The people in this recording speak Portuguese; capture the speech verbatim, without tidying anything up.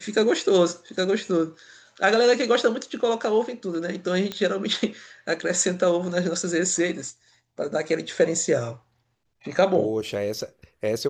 fica gostoso, fica gostoso. A galera que gosta muito de colocar ovo em tudo, né? Então a gente geralmente acrescenta ovo nas nossas receitas para dar aquele diferencial. Fica bom. Poxa, essa, essa